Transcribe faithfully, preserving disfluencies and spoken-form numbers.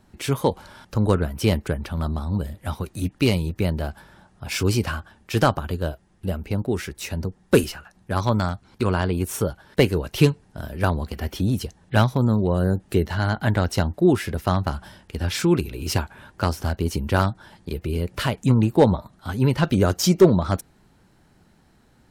之后通过软件转成了盲文，然后一遍一遍的啊熟悉它，直到把这个两篇故事全都背下来。然后呢又来了一次背给我听，呃让我给他提意见。然后呢我给他按照讲故事的方法给他梳理了一下，告诉他别紧张，也别太用力过猛啊，因为他比较激动嘛哈。